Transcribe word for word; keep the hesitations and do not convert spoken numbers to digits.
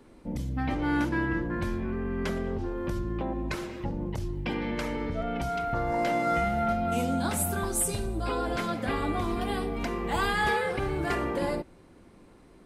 Il nostro simbolo d'amore è un verde.